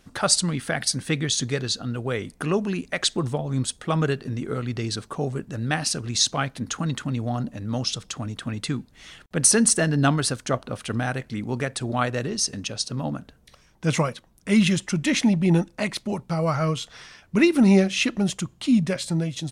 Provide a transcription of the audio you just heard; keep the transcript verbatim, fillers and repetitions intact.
customary facts and figures to get us underway. Globally, export volumes plummeted in the early days of COVID, then massively spiked in twenty twenty-one and most of twenty twenty-two. But since then, the numbers have dropped off dramatically. We'll get to why that is in just a moment. That's right. Asia's traditionally been an export powerhouse, but even here, shipments to key destinations